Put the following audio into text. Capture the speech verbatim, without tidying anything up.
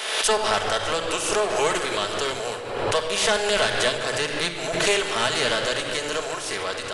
जो भारतातलो दुसरो व्हड विमानतळ म्हूण तो ईशान्य राज्यां खातीर एक मुखेल म्हाल येरादारी केंद्र म्हूण सेवा दिता.